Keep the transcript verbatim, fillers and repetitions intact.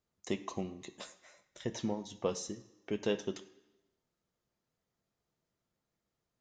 Tekong. Traitement du passé peut être